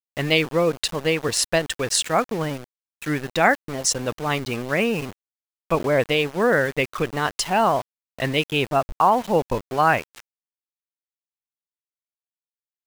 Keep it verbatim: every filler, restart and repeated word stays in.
and they rode till they were spent with struggling through the darkness and the blinding rain. But where they were, they could not tell, and they gave up all hope of life.